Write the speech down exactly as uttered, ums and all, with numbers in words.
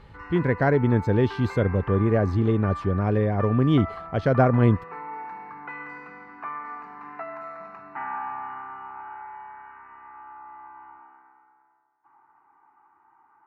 printre care, bineînțeles, și sărbătorirea Zilei Naționale a României. Așadar, mai întâi